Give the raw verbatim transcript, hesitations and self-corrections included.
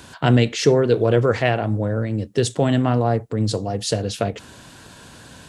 I make sure that whatever hat I'm wearing at this point in my life brings a life satisfaction.